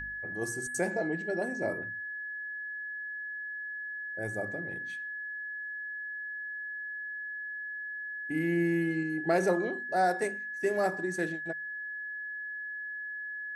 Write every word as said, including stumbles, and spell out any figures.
Você certamente vai dar risada. Exatamente. E mais algum? Ah, tem, tem uma atriz, Regina